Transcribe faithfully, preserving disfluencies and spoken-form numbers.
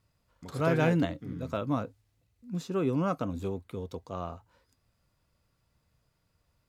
捉えられない、うん、だからまあむしろ世の中の状況とか